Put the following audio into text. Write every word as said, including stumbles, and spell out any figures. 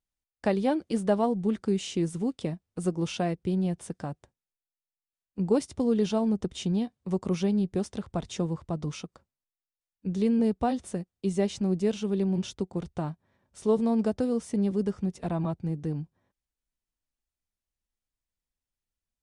Кальян издавал булькающие звуки, заглушая пение цикад. Гость полулежал на топчине в окружении пестрых парчевых подушек. Длинные пальцы изящно удерживали мундштук у рта, словно он готовился не выдохнуть ароматный дым.